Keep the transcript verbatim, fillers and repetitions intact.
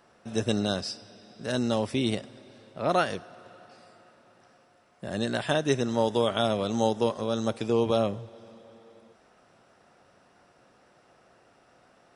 يحدث الناس لأنه فيه غرائب، يعني الأحاديث الموضوعة والموضوع والمكذوبة.